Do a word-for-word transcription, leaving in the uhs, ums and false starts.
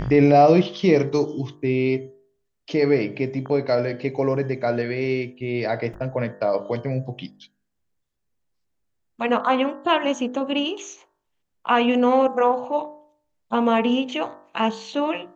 Del lado izquierdo, ¿usted qué ve? ¿Qué tipo de cable, qué colores de cable ve? ¿Qué, a qué están conectados? Cuénteme un poquito. Bueno, hay un cablecito gris, hay uno rojo, amarillo, azul